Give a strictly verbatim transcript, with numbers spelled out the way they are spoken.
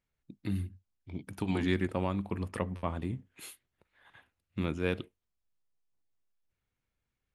مم. توم وجيري طبعا كله اتربى عليه. مازال.